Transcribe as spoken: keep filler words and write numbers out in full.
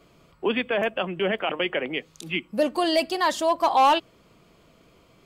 उसी तहत हम जो है कार्रवाई करेंगे। जी बिल्कुल, लेकिन अशोक ऑल